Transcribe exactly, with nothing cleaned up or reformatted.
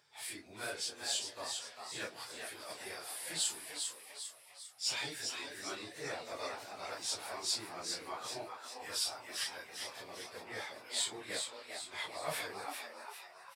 في ممارسة السلطة إلى مختلف الأطياف في سوريا. صحيفة الهيومانيتي اعتبرت أن الرئيس الفرنسي إيمانويل ماكرون يسعى من خلال المؤتمر الدولي حول سوريا نحو رفع